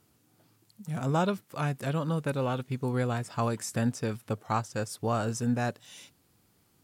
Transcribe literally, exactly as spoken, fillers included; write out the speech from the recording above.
Yeah, a lot of, I, I don't know that a lot of people realize how extensive the process was, and that